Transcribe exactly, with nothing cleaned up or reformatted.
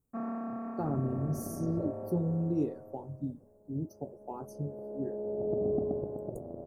大明思宗烈皇帝吴宠华亲夫人。